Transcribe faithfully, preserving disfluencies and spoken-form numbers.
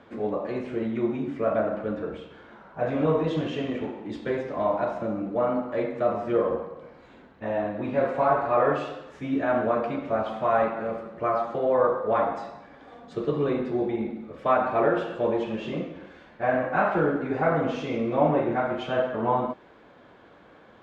for the A three U V flatbed printers. As you know, this machine is based on Epson one eight point zero, and we have five colors: C M Y K plus five uh, plus four white. So totally it will be five colors for this machine. And after you have the machine, normally you have to check around